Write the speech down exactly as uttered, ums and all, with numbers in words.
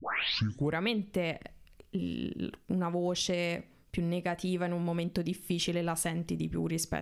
Sicuramente una voce più negativa in un momento difficile la senti di più rispetto